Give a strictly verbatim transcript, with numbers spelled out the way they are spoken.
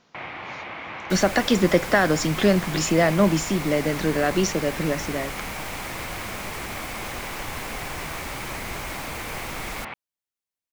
Los ataques detectados incluyen publicidad no visible dentro del aviso de privacidad.